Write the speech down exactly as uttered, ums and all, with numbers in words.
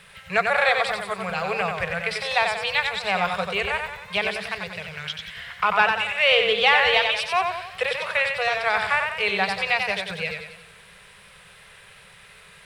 No correremos en Fórmula uno, pero lo que es en las minas, o sea, bajo tierra, ya nos dejan meternos. A partir de, de ya, de ya mismo, tres mujeres podrán trabajar en las minas de Asturias.